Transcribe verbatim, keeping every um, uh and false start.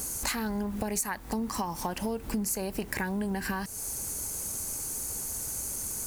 ทางบริษัทต้องขอขอโทษคุณเซฟอีกครั้งหนึ่งนะคะ